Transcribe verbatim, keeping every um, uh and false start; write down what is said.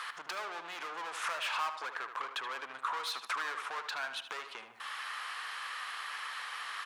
The dough will need a little fresh hop liquor put to it in the course of three or four times baking.